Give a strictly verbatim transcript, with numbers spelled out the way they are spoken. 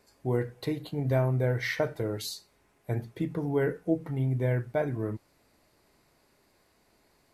were taking down their shutters and people were opening their bedrooms.